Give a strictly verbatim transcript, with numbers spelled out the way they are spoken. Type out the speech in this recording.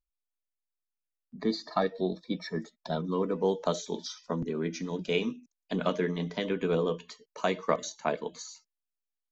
This title featured downloadable puzzles from the original game and other Nintendo-developed Picross titles.